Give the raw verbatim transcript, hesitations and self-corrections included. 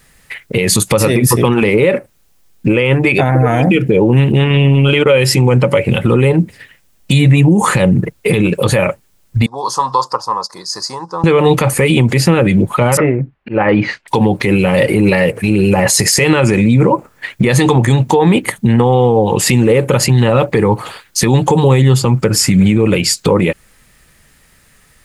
Eh, sus Sí, pasatiempos sí. son leer, leen, diga- por Ajá. decirte, un, un libro de cincuenta páginas, lo leen y dibujan. El, o sea, dibu- son dos personas que se sientan, se van a un café y empiezan a dibujar Sí. la, his- como que la, la- las escenas del libro y hacen como que un cómic, no sin letras, sin nada, pero según cómo ellos han percibido la historia.